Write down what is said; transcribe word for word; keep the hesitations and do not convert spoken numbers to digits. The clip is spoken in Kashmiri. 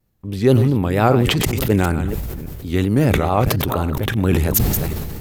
سبزین ہُند معیار وچھِتھ اطمینان ییٚلہ مےٚ راتھ دکانہٕ پٮ۪ٹھٕ مٔلۍ ہیژ